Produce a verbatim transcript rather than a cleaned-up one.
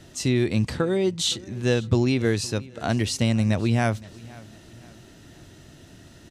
to encourage the believers of understanding that we have